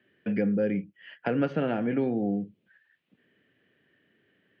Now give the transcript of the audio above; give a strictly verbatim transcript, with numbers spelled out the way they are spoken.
الجمبري، هل مثلًا أعمله